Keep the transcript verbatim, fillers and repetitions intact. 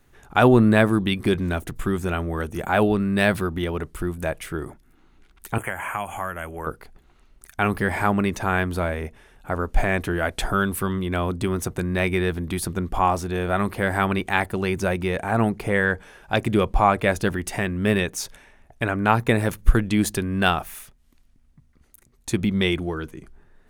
I will never be good enough to prove that I'm worthy. I will never be able to prove that true. I don't care how hard I work. I don't care how many times I, I repent or I turn from, you know, doing something negative and do something positive. I don't care how many accolades I get. I don't care. I could do a podcast every ten minutes and I'm not going to have produced enough to be made worthy.